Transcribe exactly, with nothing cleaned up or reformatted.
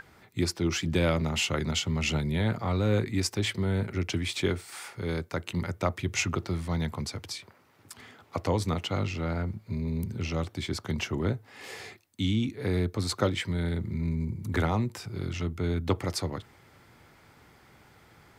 Jest to już idea nasza i nasze marzenie, ale jesteśmy rzeczywiście w takim etapie przygotowywania koncepcji. A to oznacza, że żarty się skończyły i pozyskaliśmy grant, żeby dopracować.